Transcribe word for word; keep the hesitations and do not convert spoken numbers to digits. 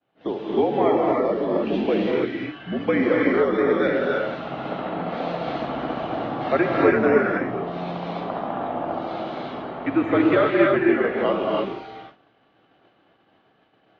ಗೋಮಾಳ ಮುಂಬೈ ಮುಂಬೈಯ ಹೊರವಲಯದ ಹರಿದ್ವರ್ಣ ಇದು ಸಹ್ಯಾದ್ರಿ ಬೆಟ್ಟಗಳ ಕಾಲ.